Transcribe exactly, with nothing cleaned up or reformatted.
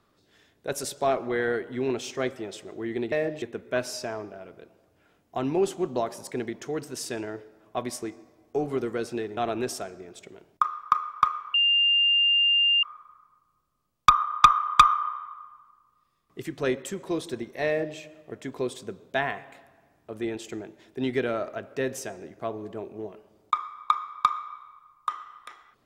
That's a spot where you want to strike the instrument, where you're going to get the best sound out of it. On most wood blocks, it's going to be towards the center, obviously over the resonating, not on this side of the instrument. If you play too close to the edge or too close to the back of the instrument, then you get a, a dead sound that you probably don't want.